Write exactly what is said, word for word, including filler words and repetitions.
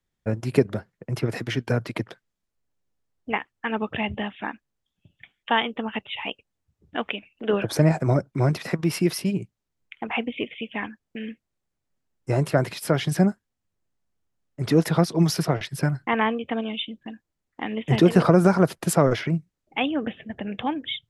دي كدبة، انت ما بتحبيش الدهب، دي كدبة. لا، انا بكره الدهب فعلا. فانت ما خدتش حاجه. اوكي، طب دورك. ثانية واحدة، ما هو ما هو انت بتحبي سي اف سي؟ انا بحب سي اف سي فعلا. مم. يعني انت ما عندكش تسعة وعشرين سنة؟ انت قلتي خلاص ام تسعة وعشرين سنة. انا عندي تمانية وعشرين سنه. انا لسه انت قلتي هتم. خلاص داخلة في ال تسعة وعشرين. ايوه بس ما تمتهمش.